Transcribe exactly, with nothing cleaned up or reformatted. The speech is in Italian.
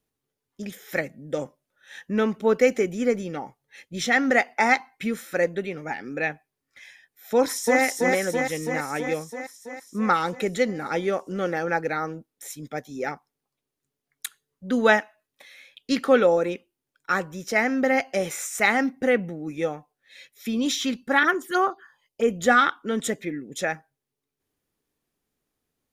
Il freddo. Non potete dire di no. Dicembre è più freddo di novembre. Forse, Forse meno di gennaio, ma anche gennaio non è una gran simpatia. due. I colori. A dicembre è sempre buio. Finisci il pranzo e già non c'è più luce.